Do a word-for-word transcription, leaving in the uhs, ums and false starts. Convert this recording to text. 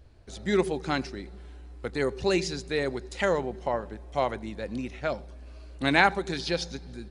It's a beautiful country, but there are places there with terrible poverty that need help. And Africa is just the, the